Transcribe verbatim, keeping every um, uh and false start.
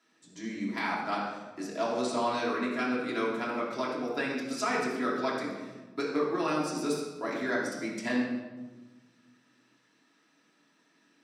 do you have? Not, is Elvis on it or any kind of, you know, kind of a collectible thing, besides if you're collecting. But, but real ounces, this right here happens to be ten